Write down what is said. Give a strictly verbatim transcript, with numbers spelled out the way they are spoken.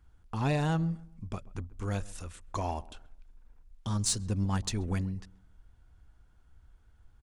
"I am but the breath of God," answered the mighty wind.